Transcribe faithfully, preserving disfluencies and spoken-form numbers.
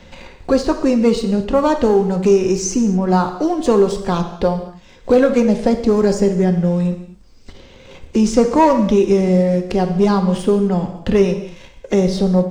Questo qui invece ne ho trovato uno che simula un solo scatto, quello che in effetti ora serve a noi. I secondi eh, che abbiamo sono tre, eh, sono